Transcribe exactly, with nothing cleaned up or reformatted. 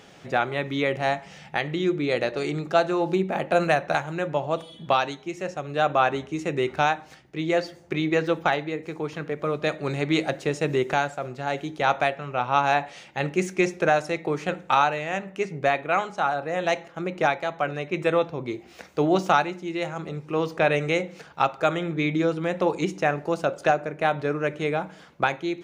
Jamia BEd है, NDU BEd है, तो इनका जो भी पैटर्न रहता है हमने बहुत बारीकी से समझा, बारीकी से देखा है। प्रीवियस प्रीवियस जो फाइव ईयर के क्वेश्चन पेपर होते हैं उन्हें भी अच्छे से देखा है, समझा है कि क्या पैटर्न रहा है एंड किस किस तरह से क्वेश्चन आ रहे हैं एंड किस बैकग्राउंड से आ रहे हैं, लाइक हमें क्या क्या पढ़ने की ज़रूरत होगी। तो वो सारी चीज़ें हम इनक्लोज करेंगे अपकमिंग वीडियोज़ में, तो इस चैनल को सब्सक्राइब करके आप जरूर रखिएगा। बाकी